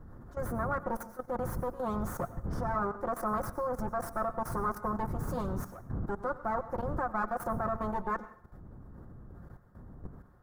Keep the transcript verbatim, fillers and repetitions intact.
Antes não é preciso ter experiência, já outras são exclusivas para pessoas com deficiência. Do total, trinta vagas são para vendedor